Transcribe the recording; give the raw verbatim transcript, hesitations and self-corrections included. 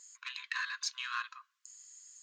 Billy Talent's new album.